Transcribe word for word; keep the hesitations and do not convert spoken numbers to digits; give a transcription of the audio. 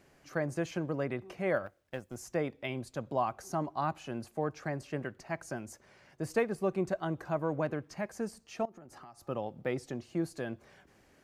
transition-related care, as the state aims to block some options for transgender Texans. The state is looking to uncover whether Texas Children's Hospital, based in Houston,